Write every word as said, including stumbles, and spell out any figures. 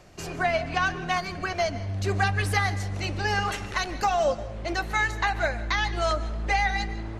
Brave young men and women to represent the blue and gold in the first ever annual Barron